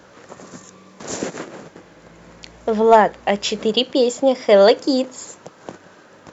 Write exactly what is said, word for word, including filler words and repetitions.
влад а четыре песня hello kids